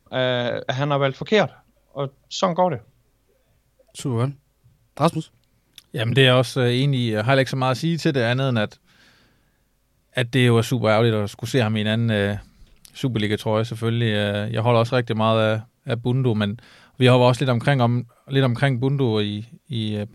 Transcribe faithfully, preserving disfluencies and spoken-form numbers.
at han har valgt forkert, og sådan går det. Super. Rasmus? Jamen, det er jeg også enig i. Jeg har ikke så meget at sige til det andet, end at, at det jo er super ærgerligt at skulle se ham i en anden uh, Superliga-trøje, selvfølgelig. Uh, jeg holder også rigtig meget af, af Bundu, men vi har også lidt omkring, om, lidt omkring Bundu i, i